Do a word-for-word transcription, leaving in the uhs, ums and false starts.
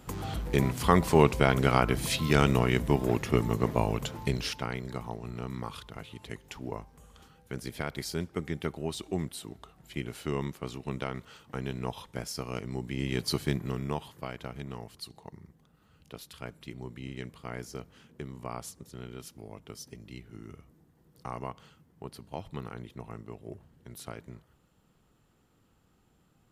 In Frankfurt werden gerade vier neue Bürotürme gebaut, in Stein gehauene Machtarchitektur. Wenn sie fertig sind, beginnt der große Umzug. Viele Firmen versuchen dann, eine noch bessere Immobilie zu finden und noch weiter hinaufzukommen. Das treibt die Immobilienpreise im wahrsten Sinne des Wortes in die Höhe. Aber wozu braucht man eigentlich noch ein Büro in Zeiten